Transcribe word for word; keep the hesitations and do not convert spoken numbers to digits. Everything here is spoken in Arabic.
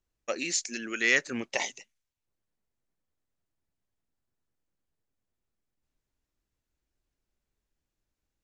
رئيس للولايات المتحدة.